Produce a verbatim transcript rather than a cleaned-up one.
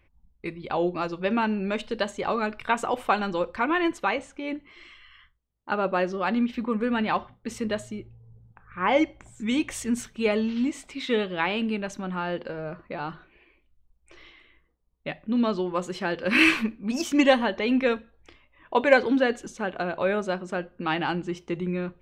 die Augen. Also wenn man möchte, dass die Augen halt krass auffallen, dann soll, kann man ins Weiß gehen. Aber bei so Anime-Figuren will man ja auch ein bisschen, dass sie halbwegs ins Realistische reingehen, dass man halt, äh, ja, ja, nur mal so, was ich halt, äh, wie ich mir das halt denke. Ob ihr das umsetzt, ist halt äh, eure Sache, ist halt meine Ansicht der Dinge.